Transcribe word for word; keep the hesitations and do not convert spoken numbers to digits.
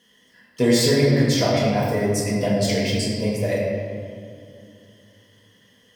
there's certain construction methods and demonstrations and things that